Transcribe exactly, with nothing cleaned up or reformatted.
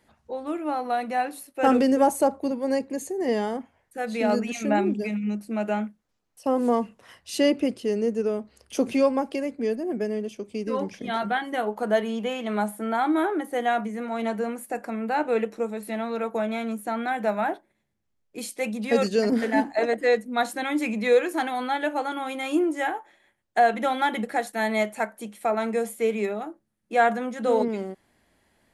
Olur vallahi, gel, süper Sen beni olur. WhatsApp grubuna eklesene ya. Tabii, Şimdi alayım ben düşündüm de. bugün unutmadan. Tamam. Şey peki nedir o? Çok iyi olmak gerekmiyor değil mi? Ben öyle çok iyi değilim Yok ya, çünkü. ben de o kadar iyi değilim aslında, ama mesela bizim oynadığımız takımda böyle profesyonel olarak oynayan insanlar da var. İşte Hadi gidiyoruz canım. mesela, evet evet, maçtan önce gidiyoruz hani onlarla falan oynayınca, e, bir de onlar da birkaç tane taktik falan gösteriyor. Yardımcı da oluyor. Hmm.